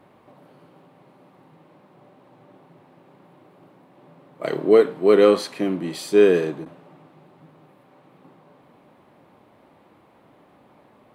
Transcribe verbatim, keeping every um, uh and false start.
Like, what, what else can be said?